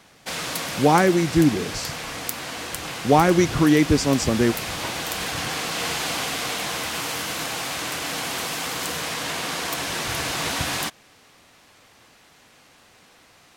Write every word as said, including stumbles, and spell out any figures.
why we do this, why we create this on Sunday.